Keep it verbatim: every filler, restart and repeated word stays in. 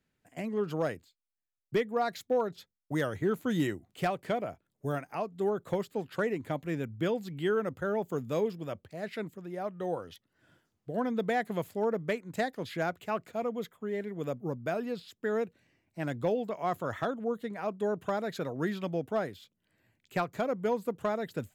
anglers' rights. Big Rock Sports, we are here for you. Calcutta, we're an outdoor coastal trading company that builds gear and apparel for those with a passion for the outdoors. Born in the back of a Florida bait and tackle shop, Calcutta was created with a rebellious spirit and a goal to offer hardworking outdoor products at a reasonable price. Calcutta builds the products that